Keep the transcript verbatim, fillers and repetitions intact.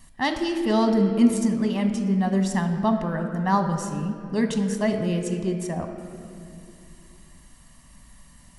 And he filled and instantly emptied another sound bumper of the Malvoisie, lurching slightly as he did so.